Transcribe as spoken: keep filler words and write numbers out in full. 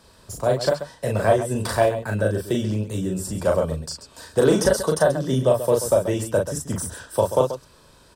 structure and rising crime under the failing A N C government. The latest quarterly labor force survey statistics for fourth